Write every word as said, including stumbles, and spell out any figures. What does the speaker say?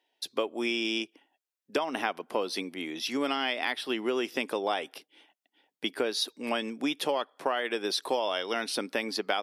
but we don't have opposing views. You and I actually really think alike, because when we talked prior to this call, I learned some things about